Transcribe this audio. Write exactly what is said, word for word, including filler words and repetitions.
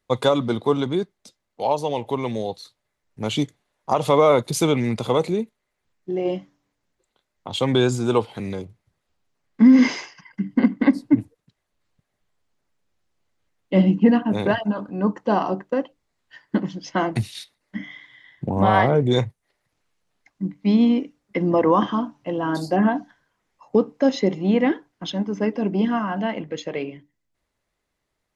وكلب لكل بيت، وعظمه لكل مواطن. ماشي. عارفه بقى كسب المنتخبات ليه؟ ليه؟ عشان بيهز ديله بحنيه. يعني كده حاساها يعني ن- نكتة أكتر. مش عارفة. ما ما علينا. عادي يعني. في المروحة اللي عندها خطة شريرة عشان تسيطر بيها على البشرية.